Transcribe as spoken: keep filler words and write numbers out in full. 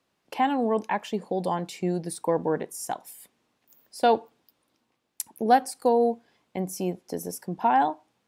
Canon World actually hold on to the scoreboard itself. So let's go and see, does this compile?